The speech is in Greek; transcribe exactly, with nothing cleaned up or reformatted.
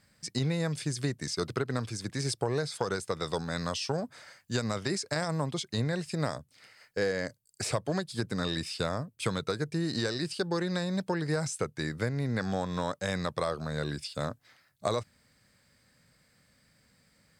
Είναι η αμφισβήτηση, ότι πρέπει να αμφισβητήσεις πολλές φορές τα δεδομένα σου για να δεις εάν όντως είναι αληθινά. Ε, θα πούμε και για την αλήθεια πιο μετά, γιατί η αλήθεια μπορεί να είναι πολυδιάστατη. Δεν είναι μόνο ένα πράγμα η αλήθεια, αλλά